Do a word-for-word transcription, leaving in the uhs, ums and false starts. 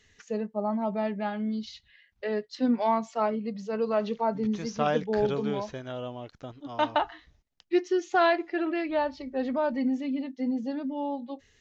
Polislere falan haber vermiş. Eee, tüm o an sahili bir zarar acaba Bütün denize sahil girdi boğuldu kırılıyor mu? seni aramaktan. Aa. Bütün sahil kırılıyor gerçekten. Acaba denize girip denizde mi boğuldu?